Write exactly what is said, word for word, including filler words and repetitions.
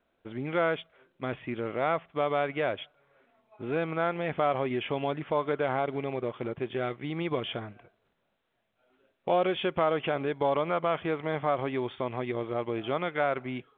از بین رشت مسیر رفت و برگشت. ضمناً محورهای شمالی فاقد هر گونه مداخلات جوی می باشند. بارش پراکنده باران در برخی از محورهای استانهای آذربایجان غربی